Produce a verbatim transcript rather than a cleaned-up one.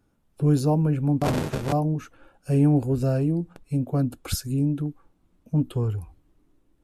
Dois homens montados em cavalos em um rodeio enquanto perseguindo um touro.